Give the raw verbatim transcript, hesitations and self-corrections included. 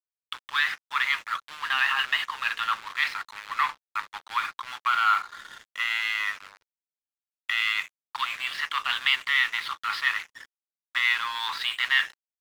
Tú puedes, por ejemplo, una vez al mes comerte una hamburguesa, como no. Tampoco es como para eh, eh, cohibirse totalmente de esos placeres. Pero sí tener